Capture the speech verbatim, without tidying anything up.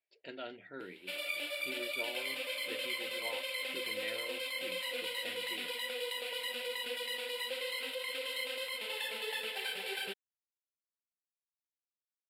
and unhurried, he resolved that he would walk through the narrow streets of Tangier.